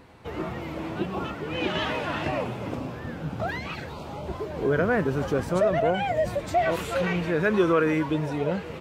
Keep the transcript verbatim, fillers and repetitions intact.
Veramente è successo? Guarda un po'. Porca miseria, senti l'odore di benzina?